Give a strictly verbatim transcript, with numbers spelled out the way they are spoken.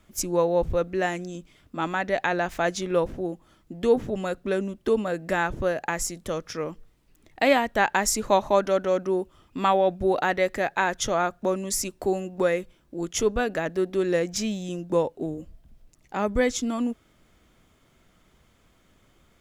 ŋutiwɔwɔ ƒe blaenyi, mama ɖe alafadzilɔƒo, do ƒome kple nutomegã ƒe asitɔtrɔ. Eya ta asixɔxɔ ɖɔɖɔɖo mawɔbo aɖeke atsɔ akpɔ nu si kom gbɔe wòtso be gadodo le edzi yim gbɔ o. Albrecht nyɔnu